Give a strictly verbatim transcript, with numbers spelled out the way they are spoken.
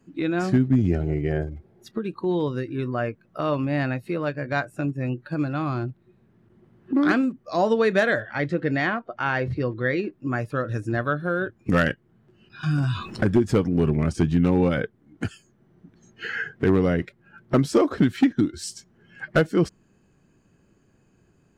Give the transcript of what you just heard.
you know? To be young again. It's pretty cool that you're like, oh man, I feel like I got something coming on. Mm-hmm. I'm all the way better. I took a nap. I feel great. My throat has never hurt. Right. I did tell the little one, I said, you know what? They were like, I'm so confused. I feel